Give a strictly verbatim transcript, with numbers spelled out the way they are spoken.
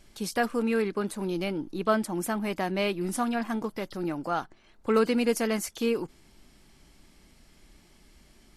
기시다 후미오 일본 총리는 이번 정상회담에 윤석열 한국 대통령과 볼로디미르 젤렌스키